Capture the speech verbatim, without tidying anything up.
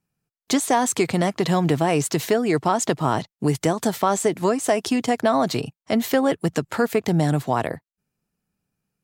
Just ask your connected home device to fill your pasta pot with Delta Faucet Voice I Q technology and fill it with the perfect amount of water.